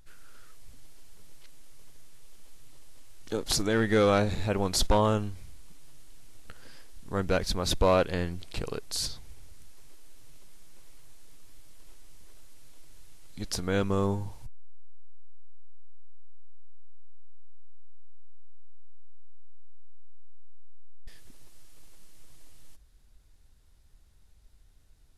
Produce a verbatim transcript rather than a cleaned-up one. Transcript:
Yep, so there we go. I had one spawn, run back to my spot and kill it. Get some ammo.